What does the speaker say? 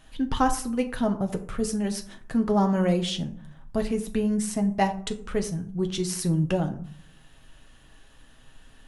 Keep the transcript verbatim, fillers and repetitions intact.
can possibly come of the prisoner's conglomeration, but his being sent back to prison, which is soon done.